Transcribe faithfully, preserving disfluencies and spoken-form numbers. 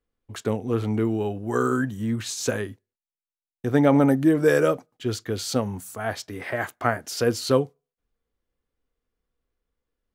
Folks don't listen to a word you say. You think I'm going to give that up just because some feisty half-pint says so?